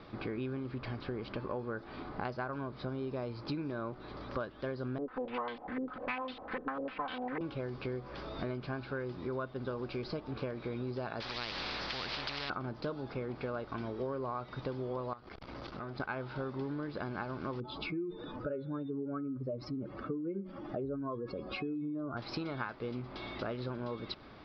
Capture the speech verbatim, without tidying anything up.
future, even if you transfer your stuff over. As I don't know if some of you guys do know, but there's a method where you can character and then transfer your weapons over to your second character and use that as light. Or if you do that on a double character, like on a warlock, double warlock. Um, so I've heard rumors, and I don't know if it's true, but I just want to give a warning because I've seen it proven. I just don't know if it's like true, you know. I've seen it happen, but I just don't know if it's